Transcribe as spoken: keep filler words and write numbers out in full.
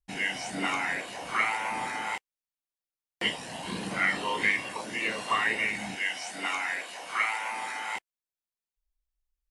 This night, I will be fighting this night.